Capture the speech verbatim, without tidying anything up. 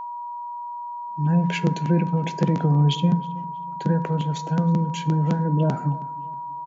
Najprzód wyrwał cztery gwoździe, które pozostałymi utrzymywały blachę.